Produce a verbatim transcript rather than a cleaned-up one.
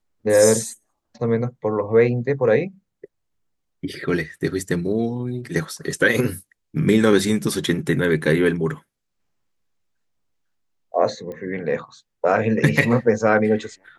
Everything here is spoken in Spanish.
Debe haber sido más o menos por los veinte por ahí. Híjole, te fuiste muy lejos. Está en mil novecientos ochenta y nueve cayó el muro. Ah, se me fui bien lejos. Ah, bien lejísimo, pensaba en mil ochocientos.